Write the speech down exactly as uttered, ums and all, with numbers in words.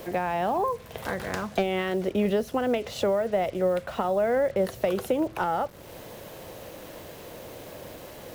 Argyle. Argyle. And you just want to make sure that your color is facing up.